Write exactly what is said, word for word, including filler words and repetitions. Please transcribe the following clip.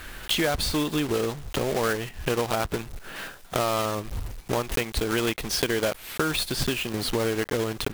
But you absolutely will. Don't worry. It'll happen. Um, one thing to really consider, that first decision is whether to go into